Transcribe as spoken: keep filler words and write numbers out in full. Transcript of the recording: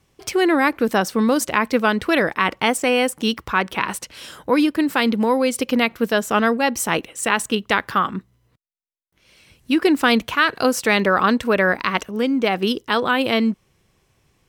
To interact with us, we're most active on Twitter at S A S Geek Podcast, or you can find more ways to connect with us on our website, sasgeek dot com. You can find Kat Ostrander on Twitter at Lynn Devi, L I N